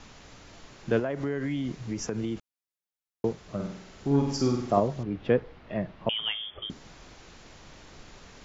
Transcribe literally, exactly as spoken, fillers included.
The library recently on Wu Zu Tao, Richard, and